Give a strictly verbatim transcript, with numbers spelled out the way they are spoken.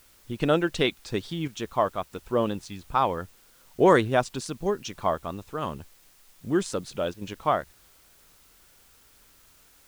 He can undertake to heave Jakark off the throne and seize power, or he has to support Jakark on the throne. We're subsidizing Jakark.